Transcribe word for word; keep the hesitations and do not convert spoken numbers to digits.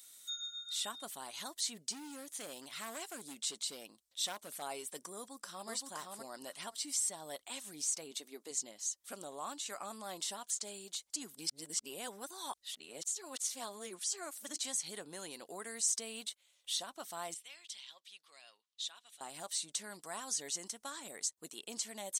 Shopify helps you do your thing however you cha-ching. Shopify is the global commerce global platform com- that helps you sell at every stage of your business. From the launch your online shop stage, do this deal with all just hit a million orders stage. Shopify is there to help you grow. Shopify helps you turn browsers into buyers with the internet's